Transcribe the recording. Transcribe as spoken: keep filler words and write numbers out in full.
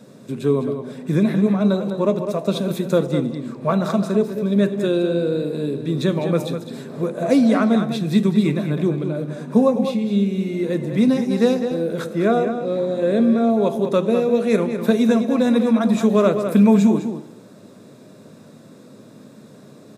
الجوامع. إذا نحن اليوم عندنا قرابة تسعة عشر ألف إطار ديني، وعندنا خمسة آلاف وثمانمائة بين جامع ومسجد. أي عمل باش نزيدوا به نحن اليوم هو باش يؤدي بنا إلى اختيار أئمة وخطباء وغيرهم. فإذا نقول أنا اليوم عندي شغلات في الموجود